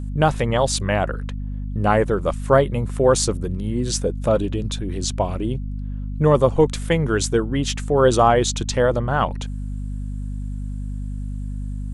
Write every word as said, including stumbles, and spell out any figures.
Nothing else mattered, neither the frightening force of the knees that thudded into his body, nor the hooked fingers that reached for his eyes to tear them out.